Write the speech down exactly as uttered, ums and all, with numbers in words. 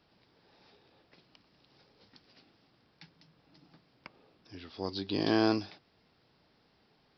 There's your floods again.